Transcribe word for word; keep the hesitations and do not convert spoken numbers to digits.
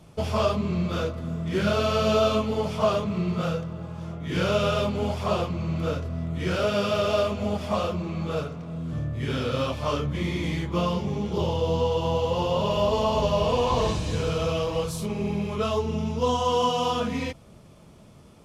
محمد يا محمد يا محمد يا محمد يا حبيب الله يا رسول الله.